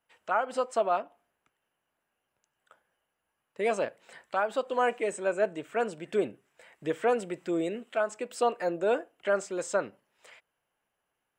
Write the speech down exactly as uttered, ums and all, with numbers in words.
তাৰ পিছত চাবা ঠিক আছে তাৰ পিছত তোমাৰ কি আছিল যে difference between difference between ট্ৰান্সক্ৰিপশন and the ট্ৰান্সলেশন